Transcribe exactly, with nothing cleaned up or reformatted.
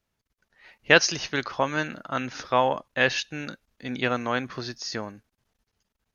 Herzlich willkommen an Frau Ashton in ihrer neuen Position.